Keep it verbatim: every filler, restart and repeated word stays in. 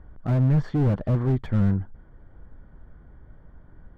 I miss you at every turn.